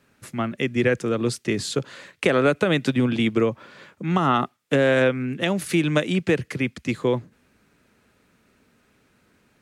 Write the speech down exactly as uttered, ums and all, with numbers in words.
e diretto dallo stesso, che è l'adattamento di un libro, ma ehm, è un film ipercriptico.